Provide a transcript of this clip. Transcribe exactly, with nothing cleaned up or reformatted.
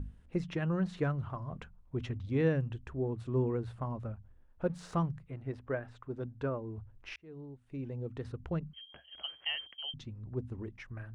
His generous young heart, which had yearned towards Laura's father, had sunk in his breast with a dull, chill feeling of disappointment with the rich man.